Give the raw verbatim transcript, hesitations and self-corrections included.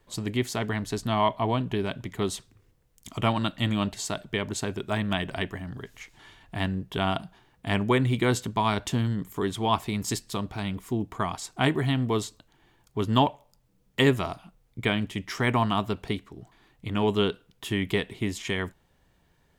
So the gifts, Abraham says, no, I won't do that because I don't want anyone to say, be able to say that they made Abraham rich. And uh, and when he goes to buy a tomb for his wife, he insists on paying full price. Abraham was was not ever going to tread on other people in order to get his share.